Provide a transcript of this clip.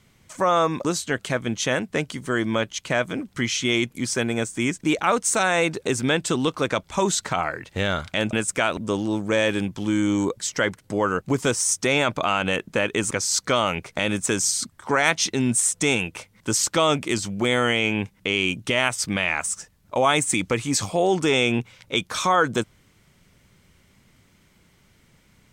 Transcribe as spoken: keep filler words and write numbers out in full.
From listener Kevin Chen. Thank you very much, Kevin. Appreciate you sending us these. The outside is meant to look like a postcard. Yeah. And it's got the little red and blue striped border with a stamp on it that is a skunk. And it says, "Scratch and Stink." The skunk is wearing a gas mask. Oh, I see. But he's holding a card that